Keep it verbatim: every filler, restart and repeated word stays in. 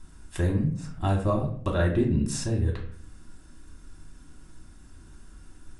Things, I thought, but I didn't say it.